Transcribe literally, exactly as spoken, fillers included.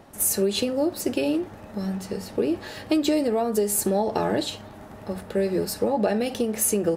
Switching loops again, one, two, three, and join around this small arch of previous row by making single